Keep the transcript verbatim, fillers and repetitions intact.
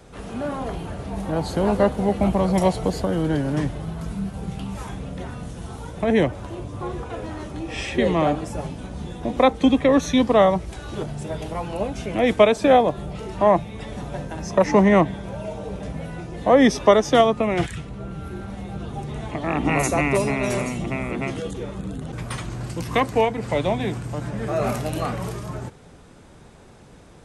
Não. Esse é o lugar que eu vou comprar os negócios pra Sayuri aí, olha aí. Aí, ó. Ixi, mano. Comprar tudo que é ursinho pra ela. Você vai comprar um monte? Aí, parece ela. Ó. Esse cachorrinho, ó. Olha isso, parece ela também. Vou ficar pobre, pai. Dá um livro. Vai lá, vamos lá.